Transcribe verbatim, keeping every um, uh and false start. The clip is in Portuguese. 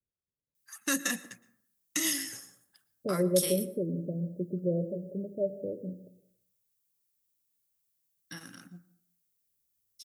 Eu já Ok. pensei, então, se quiser, pode começar a pergunta. Ah,